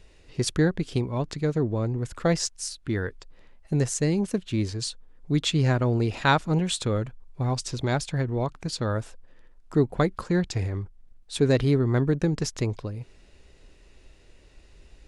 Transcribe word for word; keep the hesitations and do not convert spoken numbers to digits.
His spirit became altogether one with Christ's spirit, and the sayings of Jesus, which he had only half understood whilst his Master had walked this earth, grew quite clear to him, so that he remembered them distinctly.